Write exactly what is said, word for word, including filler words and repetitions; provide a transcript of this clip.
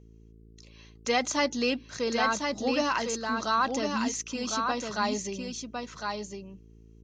Derzeit lebt Prälat Brugger als Kurat der Wieskirche bei Freising.